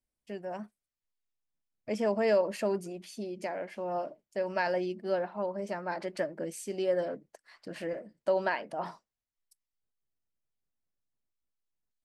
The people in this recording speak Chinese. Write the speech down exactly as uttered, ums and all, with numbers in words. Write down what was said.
是的，而且我会有收集癖。假如说，对，我买了一个，然后我会想把这整个系列的，就是都买到。